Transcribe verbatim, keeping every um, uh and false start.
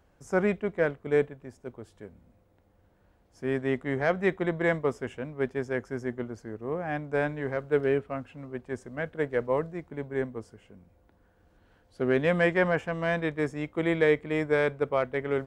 necessary to calculate it is the question. See, the you have the equilibrium position which is x is equal to zero, and then you have the wave function which is symmetric about the equilibrium position. So, when you make a measurement, it is equally likely that the particle will